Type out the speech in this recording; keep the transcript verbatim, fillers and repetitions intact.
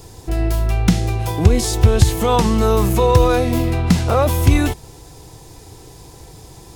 Whispers from the void, a few